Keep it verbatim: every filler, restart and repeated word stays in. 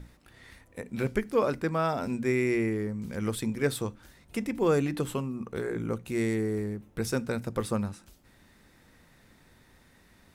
Respecto al tema de los ingresos, ¿qué tipo de delitos son eh, los que presentan estas personas?